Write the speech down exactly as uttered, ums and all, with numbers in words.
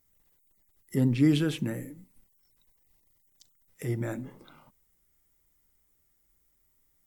In Jesus' name, amen.